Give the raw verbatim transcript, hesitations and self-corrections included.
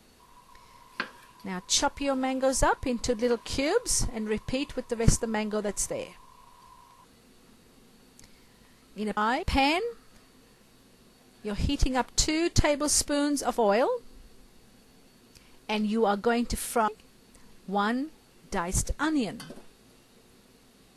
Now chop your mangoes up into little cubes and repeat with the rest of the mango that's there. In a pan, you're heating up two tablespoons of oil, and you are going to fry one diced onion.